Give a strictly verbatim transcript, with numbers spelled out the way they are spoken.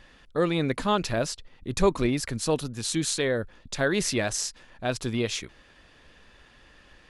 Early in the contest, Eteocles consulted the soothsayer Tiresias as to the issue.